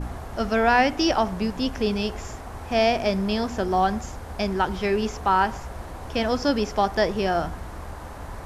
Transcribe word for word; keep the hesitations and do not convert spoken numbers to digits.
A variety of beauty clinics, hair and nail salons, and luxury spas can also be spotted here.